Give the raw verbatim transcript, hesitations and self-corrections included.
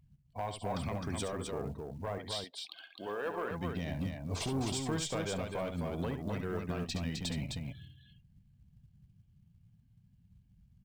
Osborne Humphrey's article writes, wherever it began, the flu was first identified in the late winter of nineteen eighteen.